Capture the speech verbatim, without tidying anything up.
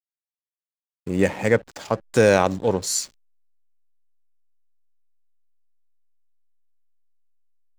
هي حاجة بتتحط على القرص.